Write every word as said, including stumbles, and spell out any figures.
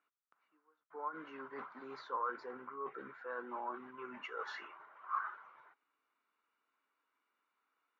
She was born Judith Lee Salz and grew up in Fair Lawn, New Jersey.